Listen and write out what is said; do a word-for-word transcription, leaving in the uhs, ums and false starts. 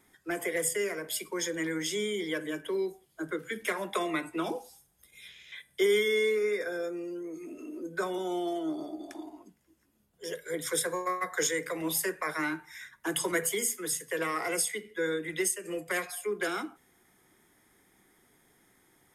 m'intéresser à la psychogénéalogie il y a bientôt un peu plus de quarante ans maintenant. Et euh, dans... il faut savoir que j'ai commencé par un, un traumatisme. C'était la, à la suite de, du décès de mon père soudain.